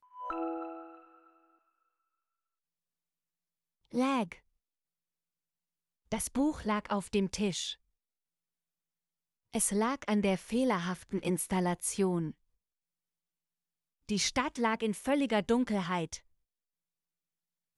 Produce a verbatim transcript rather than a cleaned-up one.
Lag. Das Buch lag auf dem Tisch. Es lag an der fehlerhaften Installation. Die Stadt lag in völliger Dunkelheit.